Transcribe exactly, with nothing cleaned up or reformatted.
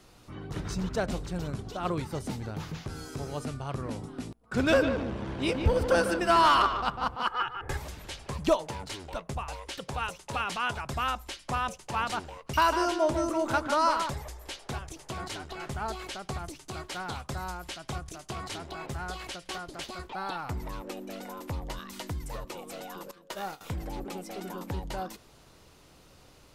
진짜 적체는 따로 있었습니다. 그것은 바로 그는 임포스터였습니다. 요! 빠빠빠빠빠빠빠빠빠 하드 모드로 간다.